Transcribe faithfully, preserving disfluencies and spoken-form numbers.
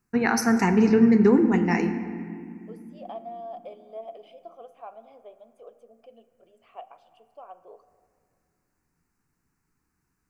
هي اصلا تعملي لون من دول ولا ايه؟ بصي انا ال- الحيطه خلاص هعملها زي ما انتي قلتي، ممكن الفريز ح- عشان شفته عند اختي.